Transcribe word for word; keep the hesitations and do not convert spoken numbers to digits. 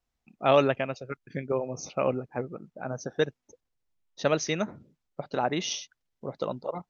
اقول لك انا سافرت فين جوه مصر. هقول لك حبيب قلبي، انا سافرت شمال سيناء، رحت العريش ورحت الانطره